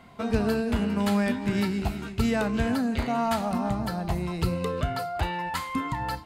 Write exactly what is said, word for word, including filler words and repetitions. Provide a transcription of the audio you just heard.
නොඇටි යන කාලේ